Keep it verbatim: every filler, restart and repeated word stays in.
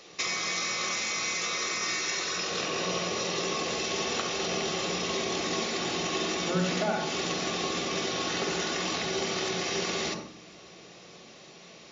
First cut.